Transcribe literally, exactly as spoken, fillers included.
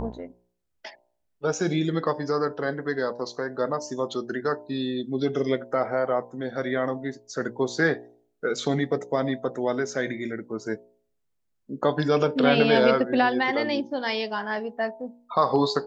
मुझे। वैसे रील में काफी ज्यादा ट्रेंड पे गया था उसका एक गाना शिवा चौधरी का कि मुझे डर लगता है रात में हरियाणा की सड़कों से, सोनीपत पानीपत वाले साइड की लड़कों से। काफी ज्यादा ट्रेंड में नहीं, है अभी तो अभी फिलहाल ये मैंने पुरानी। नहीं सुना ये गाना अभी तक। हाँ हो सकता